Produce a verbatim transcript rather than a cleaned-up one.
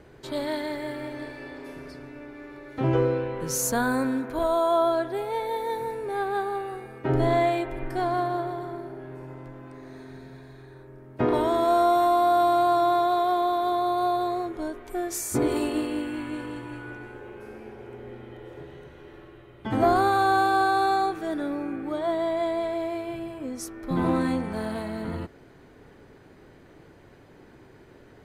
The sun poured in a paper cup. All but the sea. Love in a way is pointless.